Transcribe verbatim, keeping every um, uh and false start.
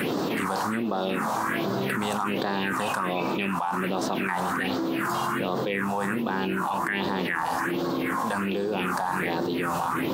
và nhưng mà miền ông ca thế còn nhưng bạn mình đó xong ngày này rồi về môi những bạn ông ca hai ngày đăng lưới ông ca gà thì vô